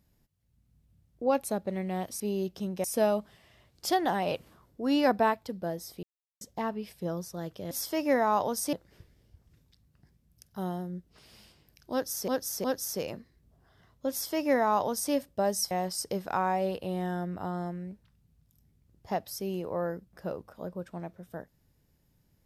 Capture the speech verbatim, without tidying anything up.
What's up, Internet? We can get so tonight we are back to BuzzFeed. Abby feels like it. Let's figure out. Let's see. Um, let's see. Let's see. Let's see. Let's figure out. Let's see if BuzzFeed. If I am um Pepsi or Coke, like which one I prefer.